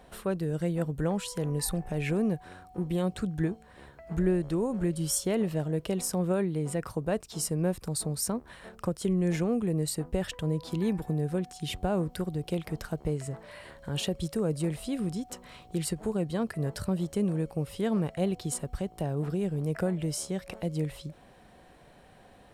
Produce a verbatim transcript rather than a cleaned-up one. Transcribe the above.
fois de rayures blanches si elles ne sont pas jaunes, ou bien toutes bleues. Bleu d'eau, bleu du ciel, vers lequel s'envolent les acrobates qui se meuvent en son sein, quand ils ne jonglent, ne se perchent en équilibre ou ne voltigent pas autour de quelques trapèzes. Un chapiteau à Diolfi, vous dites ? Il se pourrait bien que notre invitée nous le confirme, elle qui s'apprête à ouvrir une école de cirque à Diolfi.